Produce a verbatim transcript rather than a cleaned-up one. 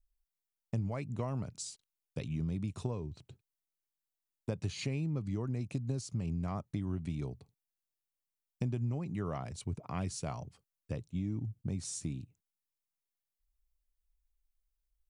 and white garments, that you may be clothed, that the shame of your nakedness may not be revealed. And anoint your eyes with eye salve, that you may see.